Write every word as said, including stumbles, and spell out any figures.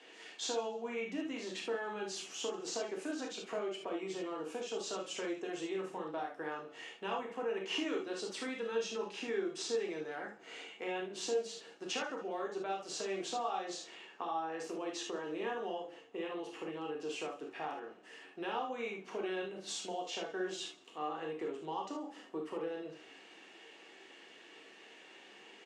So we did these experiments, sort of the psychophysics approach, by using artificial substrate. There's a uniform background. Now we put in a cube. That's a three-dimensional cube sitting in there. And since the checkerboard's about the same size uh, as the white square in the animal, the animal's putting on a disruptive pattern. Now we put in small checkers, uh, and it goes mottle. We put in